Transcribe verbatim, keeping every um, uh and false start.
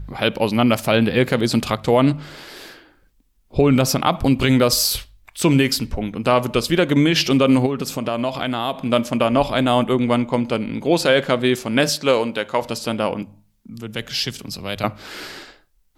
halb auseinanderfallende L K Ws und Traktoren, holen das dann ab und bringen das zum nächsten Punkt. Und da wird das wieder gemischt und dann holt es von da noch einer ab und dann von da noch einer und irgendwann kommt dann ein großer L K W von Nestle und der kauft das dann da und wird weggeschifft und so weiter.